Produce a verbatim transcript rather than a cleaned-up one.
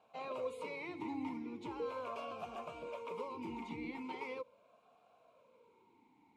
उसे भूल जा वो मुझे मैं